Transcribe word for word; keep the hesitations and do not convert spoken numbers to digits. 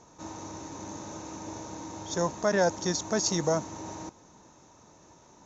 Все в порядке, спасибо.